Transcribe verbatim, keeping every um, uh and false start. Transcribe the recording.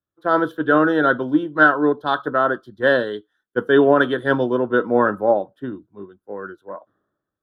Thomas Fidone, and I believe Matt Rhule talked about it today, that they want to get him a little bit more involved too, moving forward as well.